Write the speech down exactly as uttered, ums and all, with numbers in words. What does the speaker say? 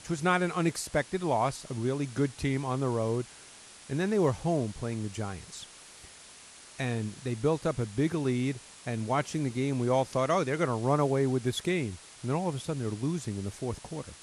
which was not an unexpected loss, a really good team on the road. And then they were home playing the Giants. And they built up a big lead, and watching the game, we all thought, oh, they're going to run away with this game. And then all of a sudden, they're losing in the fourth quarter.